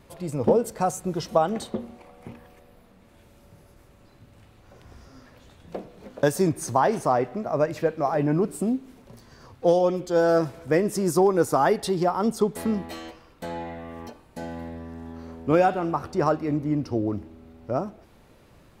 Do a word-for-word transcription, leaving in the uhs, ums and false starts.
auf diesen Holzkasten gespannt. Es sind zwei Seiten, aber ich werde nur eine nutzen. Und äh, wenn Sie so eine Seite hier anzupfen, naja, dann macht die halt irgendwie einen Ton. Ja?